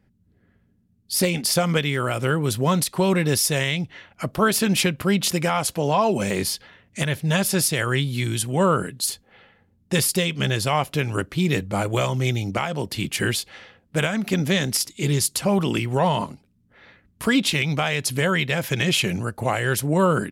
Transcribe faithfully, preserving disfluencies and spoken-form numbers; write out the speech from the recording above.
Saint somebody or other was once quoted as saying, "A person should preach the gospel always, and if necessary, use words." This statement is often repeated by well-meaning Bible teachers, but I'm convinced it is totally wrong. Preaching, by its very definition, requires words.